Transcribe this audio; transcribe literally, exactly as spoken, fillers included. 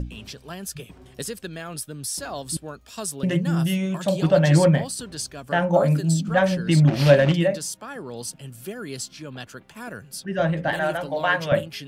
ancient landscape. As if the mounds themselves weren't puzzling enough, archaeologists also discovered earthen structures into spirals and various geometric patterns. Many of the large ancient